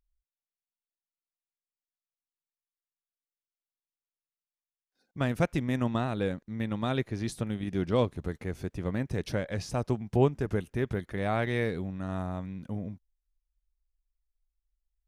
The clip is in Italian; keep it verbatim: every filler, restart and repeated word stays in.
Ma infatti meno male, meno male che esistono i videogiochi, perché effettivamente, cioè, è stato un ponte per te per creare una, un